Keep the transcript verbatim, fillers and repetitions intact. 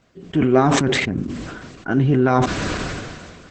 to laugh at him, and he laughed.